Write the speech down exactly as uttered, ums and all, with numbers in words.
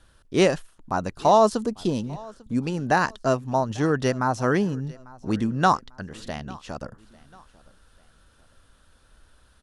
If, by the cause of the king, you mean that of Monsieur de Mazarin, we do not understand each other.